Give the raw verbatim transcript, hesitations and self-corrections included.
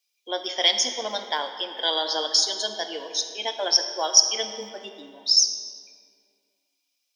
La diferència fonamental entre les eleccions anteriors era que les actuals eren competitives.